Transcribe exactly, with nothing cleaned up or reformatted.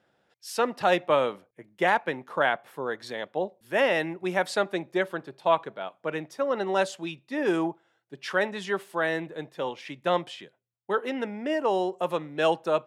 some type of gap and crap, for example, then we have something different to talk about. But until and unless we do, the trend is your friend until she dumps you. We're in the middle of a melt-up